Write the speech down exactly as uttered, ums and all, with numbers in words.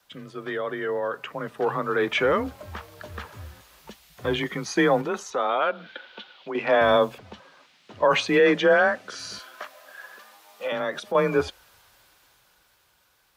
Of the AudioArt twenty-four hundred H O. As you can see on this side, we have R C A jacks, and I explained this